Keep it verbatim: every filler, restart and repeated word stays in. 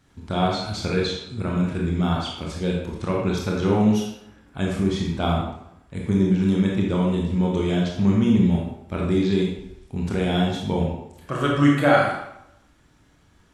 Tas sarà veramente di mas, perché purtroppo le stagioni hanno influenzato e quindi bisogna mettere donne di modo anche come minimo, per dire con tre anni, buon. Per far pulicare.